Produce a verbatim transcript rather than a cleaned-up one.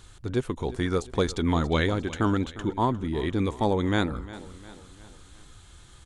The difficulty thus placed in my way I determined to obviate in the following manner.